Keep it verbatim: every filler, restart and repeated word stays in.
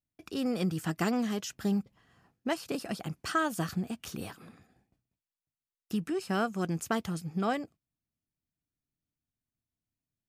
mit Ihnen in die Vergangenheit springt, möchte ich euch ein paar Sachen erklären. Die Bücher wurden zweitausendneun